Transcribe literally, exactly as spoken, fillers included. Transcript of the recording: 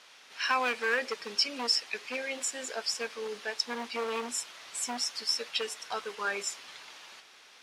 However, the continuous appearances of several Batman villains seems to suggest otherwise.